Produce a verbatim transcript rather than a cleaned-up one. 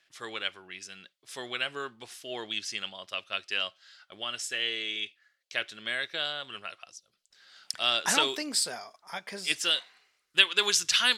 for whatever reason. For whenever before we've seen a Molotov cocktail. I want to say Captain America, but I'm not positive. Uh, I so don't think so. Uh, cause... It's a there. There was a time